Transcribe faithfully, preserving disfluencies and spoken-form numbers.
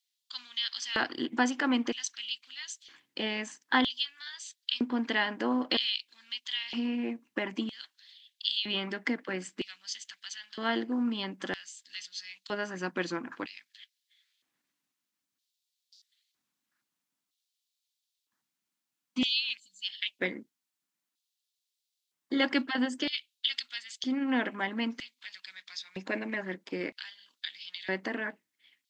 como una, o sea, básicamente las películas es alguien más encontrando eh, un metraje perdido y viendo que pues digamos está pasando algo mientras le suceden cosas a esa persona, por ejemplo. Sí, sí, sí, Hyper. Lo que pasa es que, lo que pasa es que normalmente, pues lo que me pasó a mí cuando me acerqué al, al género de terror,